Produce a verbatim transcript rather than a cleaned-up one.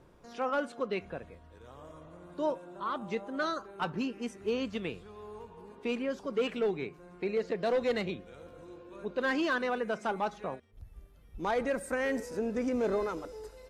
Struggles को देख करके। तो आप जितना अभी इस एज में फेलियर्स को देख लोगे, फेलियर से डरोगे नहीं, उतना ही आने वाले दस साल बाद स्ट्रॉन्ग। माय डियर फ्रेंड्स, जिंदगी में रोना मत,